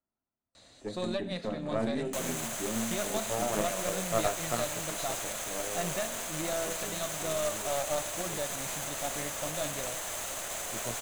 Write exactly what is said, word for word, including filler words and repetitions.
So let me explain one very important thing. Here what we are doing, we are installing the class and then we are setting up the uh, code that we simply copy it from the Angular.